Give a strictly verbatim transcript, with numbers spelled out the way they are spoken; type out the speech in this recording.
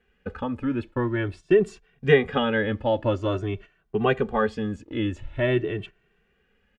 have come through this program since Dan Connor and Paul Posluszny, but Micah Parsons is head and